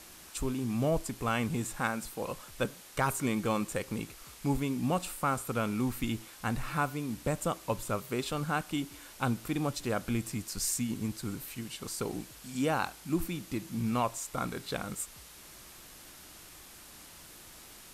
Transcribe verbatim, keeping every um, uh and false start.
actually multiplying his hands for the Gatling gun technique, moving much faster than Luffy and having better observation haki and pretty much the ability to see into the future. So yeah, Luffy did not stand a chance.